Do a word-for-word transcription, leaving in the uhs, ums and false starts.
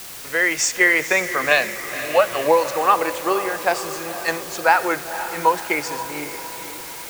Very scary thing for men. What in the world is going on? But it's really your intestines, and, and so that would, in most cases, be